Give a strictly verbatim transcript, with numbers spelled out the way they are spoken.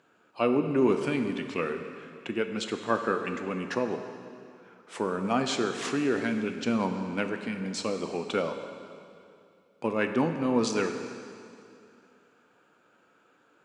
I wouldn't do a thing, he declared, to get Mister Parker into any trouble, for a nicer, freer-handed gentleman never came inside the hotel. But I don't know as there...